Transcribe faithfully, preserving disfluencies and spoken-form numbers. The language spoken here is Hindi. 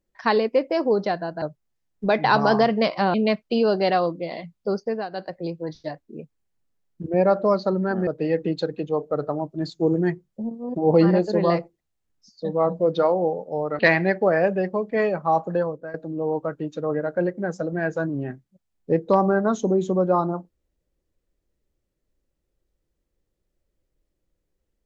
खा लेते थे, हो जाता था। बट अब हाँ, अगर ने, एनएफटी वगैरह हो गया है तो उससे ज्यादा तकलीफ हो जाती है। मेरा तो असल में हाँ। बताइए, टीचर की जॉब करता हूँ अपने स्कूल में। हम्म, वही हमारा है, तो सुबह रिलैक्स। सुबह को जाओ, और कहने को है देखो कि हाफ डे होता है तुम लोगों का टीचर वगैरह का, लेकिन असल में ऐसा नहीं है। एक तो हमें ना सुबह ही सुबह जाना।